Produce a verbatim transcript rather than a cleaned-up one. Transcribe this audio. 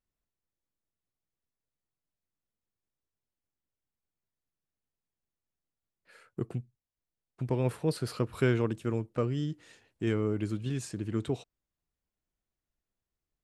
Euh, com- Comparé en France, ce serait après genre l'équivalent de Paris et euh, les autres villes, c'est les villes autour.